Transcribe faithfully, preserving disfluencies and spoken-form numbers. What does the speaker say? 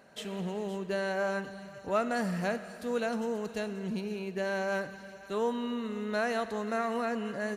شهودا ومهدت له تمهيدا ثم يطمع أن